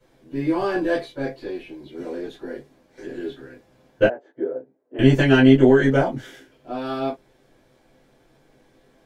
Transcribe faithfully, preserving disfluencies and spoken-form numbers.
Beyond expectations, really. It's great. It is great. That's good. Anything I need to worry about? Uh,